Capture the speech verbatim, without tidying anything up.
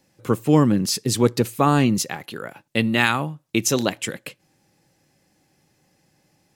Performance is what defines Acura, and now it's electric.